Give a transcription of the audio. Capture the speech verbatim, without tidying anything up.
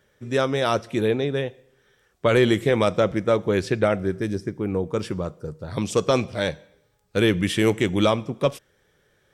विद्या में आज की रह नहीं रहे। पढ़े लिखे माता पिता को ऐसे डांट देते जैसे कोई नौकर से बात करता है, हम स्वतंत्र हैं। अरे विषयों के गुलाम तू कब